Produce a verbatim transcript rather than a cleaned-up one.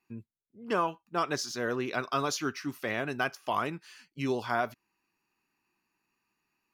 No, not necessarily, unless you're a true fan, and that's fine. You'll have